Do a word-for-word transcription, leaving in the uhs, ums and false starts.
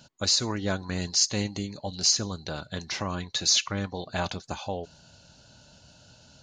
I saw a young man standing on the cylinder and trying to scramble out of the hole.